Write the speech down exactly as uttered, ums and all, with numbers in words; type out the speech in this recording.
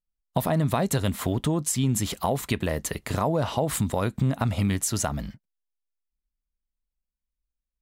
Auf einem weiteren Foto ziehen sich aufgeblähte, graue Haufenwolken am Himmel zusammen.